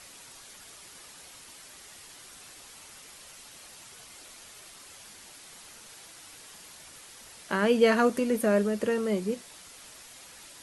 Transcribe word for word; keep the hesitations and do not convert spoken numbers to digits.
Ah, ¿y ya has utilizado el metro de Medellín?